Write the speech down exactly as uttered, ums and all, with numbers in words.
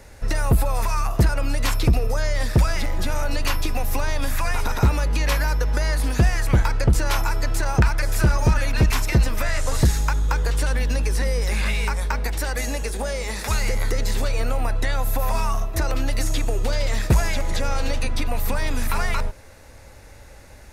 Down for, tell them niggas keep on weighing. Young nigga keep on flaming. I'ma get it out the basement. I can tell, I can tell, I can tell all these niggas getting vapors. I, I can tell these niggas head. I, I can tell these niggas waiting. They, they just waiting on my downfall. Tell them niggas keep on waiting. Young nigga keep on flaming.